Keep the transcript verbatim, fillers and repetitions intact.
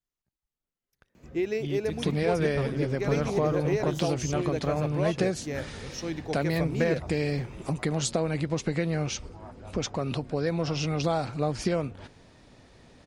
Y oportunidad de, de, de poder jugar un cuartos de final contra un United. También ver que, aunque hemos estado en equipos pequeños, pues cuando podemos o se nos da la opción,